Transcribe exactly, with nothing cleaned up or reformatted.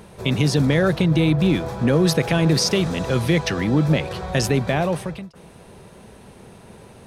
in his American debut knows the kind of statement a victory would make as they battle for contention.